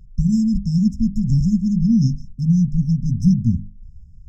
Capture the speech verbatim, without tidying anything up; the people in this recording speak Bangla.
তারা আমার কাগজপত্র যাচাই করে বলল আমি এই প্রকল্পের যোগ্য।